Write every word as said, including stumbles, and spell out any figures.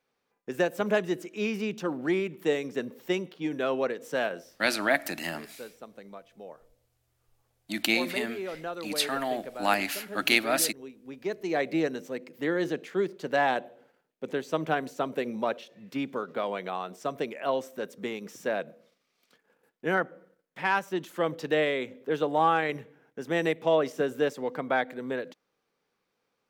is that sometimes it's easy to read things and think you know what it says. Resurrected him. It says something much more. You gave him eternal life, or gave us. We, we get the idea, and it's like there is a truth to that, but there's sometimes something much deeper going on, something else that's being said. In our passage from today, there's a line, this man named Paul, he says this, and we'll come back in a minute.